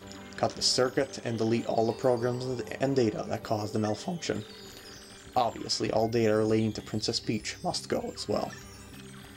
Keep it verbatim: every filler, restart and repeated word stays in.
cut the circuit, and delete all the programs and data that caused the malfunction. Obviously, all data relating to Princess Peach must go as well.